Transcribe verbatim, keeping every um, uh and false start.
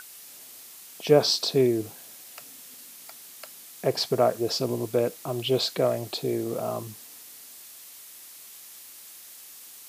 just to expedite this a little bit, I'm just going to um,